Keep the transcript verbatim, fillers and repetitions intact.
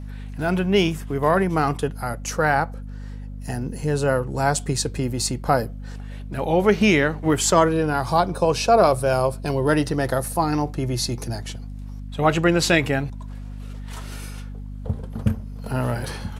And underneath, we've already mounted our trap, and here's our last piece of P V C pipe. Now over here, we've soldered in our hot and cold shutoff valve, and we're ready to make our final P V C connection. So why don't you bring the sink in? All right,